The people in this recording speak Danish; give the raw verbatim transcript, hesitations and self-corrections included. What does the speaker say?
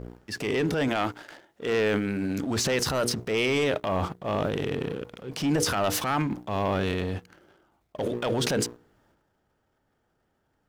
ændringer. Øh, U S A træder tilbage, og, og øh, Kina træder frem, og, øh, og Rusland